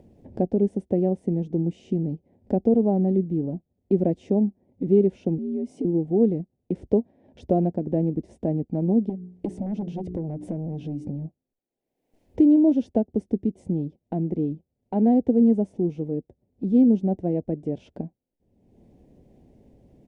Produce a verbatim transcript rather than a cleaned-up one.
который состоялся между мужчиной, которого она любила, и врачом, верившим в ее силу воли и в то, что она когда-нибудь встанет на ноги и сможет жить полноценной жизнью. Ты не можешь так поступить с ней, Андрей. Она этого не заслуживает. Ей нужна твоя поддержка.